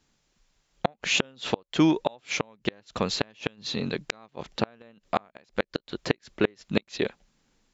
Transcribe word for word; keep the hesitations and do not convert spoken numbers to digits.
Auctions for two offshore gas concessions in the Gulf of Thailand are expected to take place next year.